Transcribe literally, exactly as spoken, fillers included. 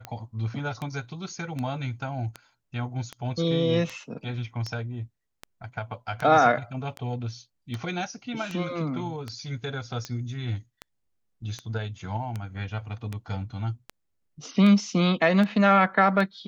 do fim das contas é tudo ser humano, então tem alguns pontos que, que a gente consegue, acaba, acaba ah, se aplicando a todos. E foi nessa que imagino sim. que tu se interessou assim de, de estudar idioma, viajar para todo canto, né? Sim, sim. Aí no final acaba que